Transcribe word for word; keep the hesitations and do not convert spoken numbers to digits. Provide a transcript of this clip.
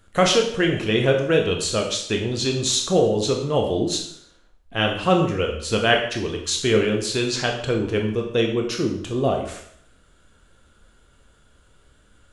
Cushat Prinkly had read of such things in scores of novels, and hundreds of actual experiences had told him that they were true to life.